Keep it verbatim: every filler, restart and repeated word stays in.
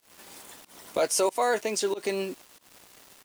But so far, things are looking